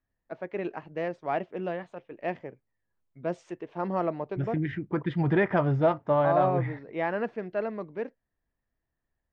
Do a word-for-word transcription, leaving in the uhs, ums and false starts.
فاكر الاحداث وعارف ايه اللي هيحصل في الاخر، بس تفهمها لما بس تكبر. مش كنتش مدركها بالظبط، اه يا اه لهوي. بز... يعني انا فهمتها لما كبرت.